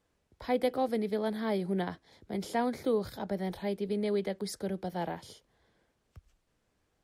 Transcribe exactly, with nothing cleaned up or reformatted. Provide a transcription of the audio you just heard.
Paid â gofyn i fi lanhau hwnna, mae'n llawn llwch a byddai'n rhaid i fi newid a gwisgo rhywbeth arall.